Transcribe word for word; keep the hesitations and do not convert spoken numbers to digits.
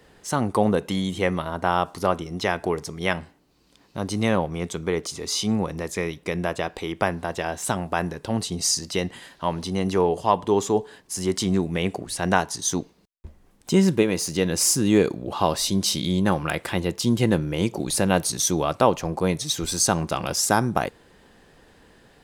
上工的第一天嘛，那大家不知道连假过得怎么样？那今天呢，我们也准备了几则新闻在这里跟大家陪伴大家上班的通勤时间。那我们今天就话不多说，直接进入美股三大指数。今天是北美时间的四月五号星期一，那我们来看一下今天的美股三大指数啊，道琼工业指数是上涨了三百。